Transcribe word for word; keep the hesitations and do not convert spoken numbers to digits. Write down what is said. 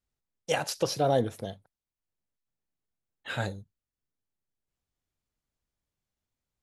いや、ちょっと知らないですね。はい。